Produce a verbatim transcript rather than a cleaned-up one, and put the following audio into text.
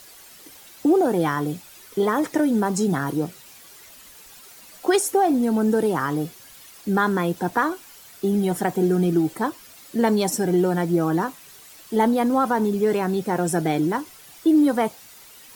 Uno reale, l'altro immaginario. Questo è il mio mondo reale. Mamma e papà, il mio fratellone Luca, la mia sorellona Viola, la mia nuova migliore amica Rosabella, il mio vecchio